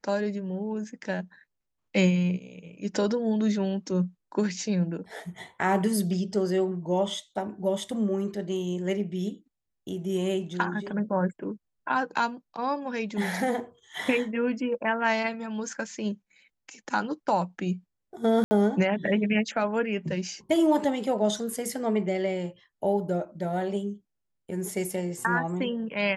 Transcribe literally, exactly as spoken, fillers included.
repertório de música, eh, e todo mundo junto curtindo. A dos Beatles, eu gosto, gosto muito de Let It Be e de Hey Ah, Jude. também gosto. A a amo Hey Jude. Hey Jude, ela é a minha música, assim, que tá no top, Aham. né, das minhas favoritas. Tem uma também que eu gosto, eu não sei se o nome dela é Oh Darling, eu não sei se é esse Ah, nome. sim, é